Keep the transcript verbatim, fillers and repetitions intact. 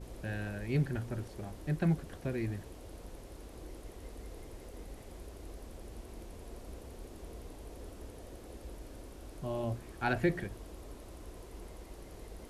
آه يمكن اختار السرعة. انت ممكن تختار ايه ده؟ اه على فكرة،